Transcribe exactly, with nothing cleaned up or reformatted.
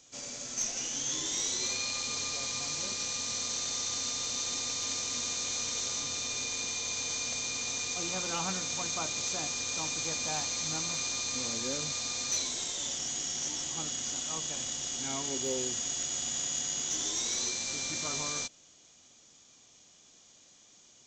Oh, you have it at one hundred twenty-five percent. Don't forget that, remember? Oh, yeah? one hundred percent, okay. Now we'll go sixty-five hundred.